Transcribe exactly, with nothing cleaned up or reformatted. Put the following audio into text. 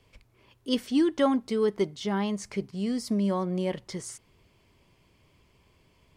If you don't do it, the Giants could use Mjolnir to